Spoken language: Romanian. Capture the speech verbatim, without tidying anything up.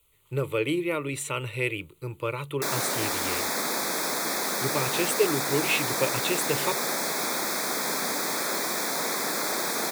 Năvălirea lui Sanherib, împăratul Asiriei. După aceste lucruri și după aceste fapte,